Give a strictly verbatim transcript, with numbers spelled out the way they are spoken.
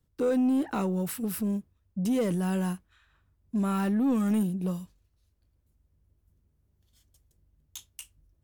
tó ní àwọ̀ funfun díẹ̀ lára màlúù rìn lọ.